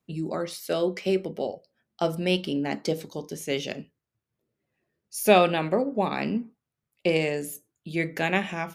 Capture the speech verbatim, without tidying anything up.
you are so capable of making that difficult decision. So number one is you're going to have